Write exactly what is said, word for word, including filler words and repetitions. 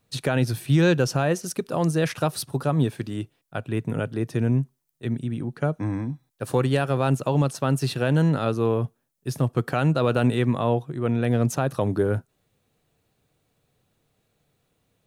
gar nicht so viel. Das heißt, es gibt auch ein sehr straffes Programm hier für die Athleten und Athletinnen im I B U Cup. Mhm. Davor die Jahre waren es auch immer zwanzig Rennen, also ist noch bekannt, aber dann eben auch über einen längeren Zeitraum ge